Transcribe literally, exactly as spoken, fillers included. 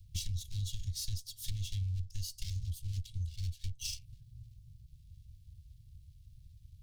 options also exist. Finishing this time, also looking how much